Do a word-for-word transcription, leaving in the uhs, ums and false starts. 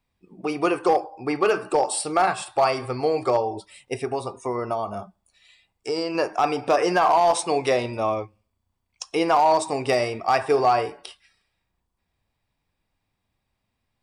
we would have got we would have got smashed by even more goals if it wasn't for Onana. In I mean, but in that Arsenal game though, in the Arsenal game, I feel like